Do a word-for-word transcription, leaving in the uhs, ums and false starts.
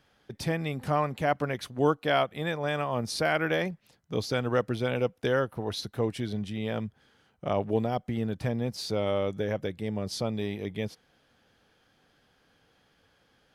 attending Colin Kaepernick's workout in Atlanta on Saturday. They'll send a representative up there. Of course, the coaches and G M uh, will not be in attendance. Uh, they have that game on Sunday against